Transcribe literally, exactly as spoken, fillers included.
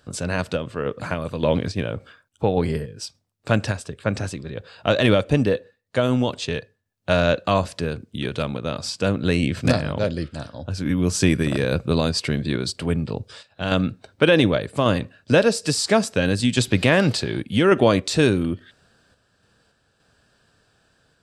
and have done for however long it's, you know, four years. Fantastic, fantastic video. Uh, anyway, I've pinned it. Go and watch it uh, after you're done with us. Don't leave now. No, don't leave now. As we will see the uh, the live stream viewers dwindle. Um, but anyway, fine. Let us discuss then, as you just began to, Uruguay two.